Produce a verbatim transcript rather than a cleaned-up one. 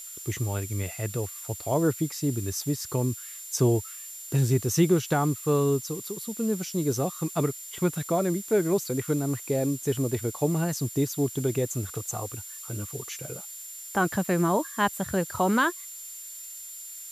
bist mal irgendwie Head of Photography gewesen bei der Swisscom, so präsentierter Siegelstempel, so, so, so verschiedene Sachen. Aber ich würde gar nicht weiter groß sein. Ich würde nämlich gerne zuerst mal dich willkommen heißen und dir das Wort übergeben und dich selber vorstellen. Danke vielmals. Herzlich willkommen.